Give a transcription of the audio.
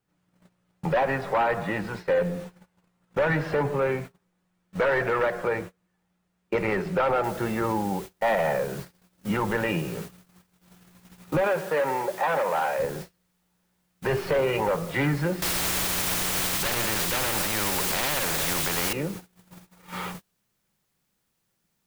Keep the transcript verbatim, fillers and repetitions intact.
That is why Jesus said, very simply, very directly, it is done unto you as you believe. Let us then analyze this saying of Jesus, that it is done unto you as you believe.